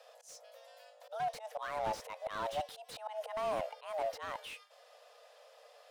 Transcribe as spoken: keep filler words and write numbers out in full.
Bluetooth wireless technology keeps you in command and in touch.